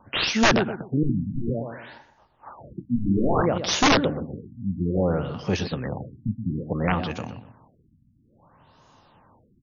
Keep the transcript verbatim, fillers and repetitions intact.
吃的我我要吃的东西，我会是怎么样？怎么样这种？